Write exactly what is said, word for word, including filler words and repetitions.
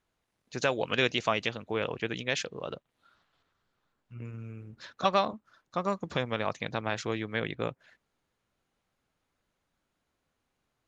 就在我们这个地方已经很贵了，我觉得应该是鹅的。嗯，刚刚刚刚跟朋友们聊天，他们还说有没有一个